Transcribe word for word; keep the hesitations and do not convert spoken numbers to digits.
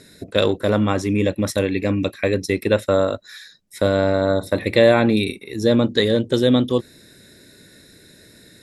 وك- وكلام مع زميلك مثلا اللي جنبك، حاجات زي كده. ف ف فالحكايه يعني زي ما انت انت زي ما انت قلت